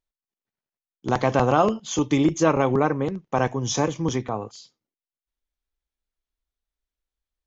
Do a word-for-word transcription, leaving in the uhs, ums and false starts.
La catedral s'utilitza regularment per a concerts musicals.